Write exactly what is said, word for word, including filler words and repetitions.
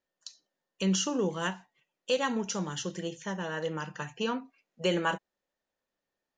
En su lugar, era mucho más utilizada la demarcación del marcador de puntos.